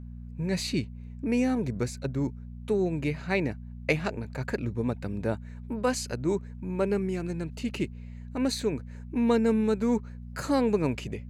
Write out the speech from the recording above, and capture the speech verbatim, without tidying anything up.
ꯉꯁꯤ ꯃꯤꯌꯥꯝꯒꯤ ꯕꯁ ꯑꯗꯨ ꯇꯣꯡꯒꯦ ꯍꯥꯏꯅ ꯑꯩꯍꯥꯛꯅ ꯀꯥꯈꯠꯂꯨꯕ ꯃꯇꯝꯗ ꯕꯁ ꯑꯗꯨ ꯃꯅꯝ ꯌꯥꯝꯅ ꯅꯝꯊꯤꯈꯤ ꯑꯃꯁꯨꯡ ꯃꯅꯝ ꯑꯗꯨ ꯈꯥꯡꯕ ꯉꯝꯈꯤꯗꯦ ꯫